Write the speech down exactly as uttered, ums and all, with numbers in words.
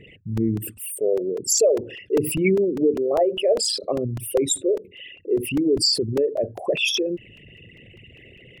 move forward. So if you would like us on Facebook, if you would submit a question,